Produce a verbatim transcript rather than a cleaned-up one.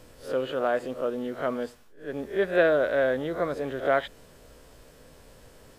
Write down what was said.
socializing for the newcomers. And if the uh, newcomers' introduction